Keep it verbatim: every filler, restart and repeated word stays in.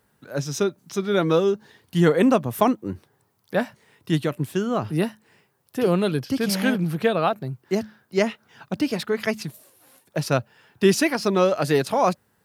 Altså, så, så det der med, de har jo ændret på fonten. Ja. De har gjort den federe. Ja, det er underligt. Det, det er et skridt i den forkerte retning. Ja, ja, og det kan jeg sgu ikke rigtig... Altså, det er sikkert sådan noget... Altså, jeg tror også...